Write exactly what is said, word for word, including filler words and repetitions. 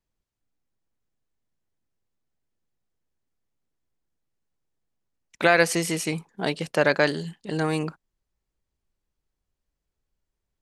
Claro, sí, sí, sí. Hay que estar acá el, el domingo.